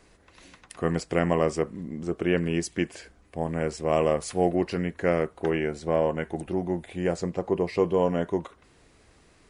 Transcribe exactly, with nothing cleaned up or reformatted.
koja me spremala za, za prijemni ispit, pa ona je zvala svog učenika koji je zvao nekog drugog i ja sam tako došao do nekog